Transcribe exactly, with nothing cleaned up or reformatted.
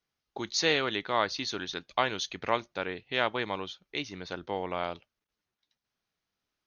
Kuid see oli ka sisuliselt ainus Gibraltari hea võimalus esimesel poolajal.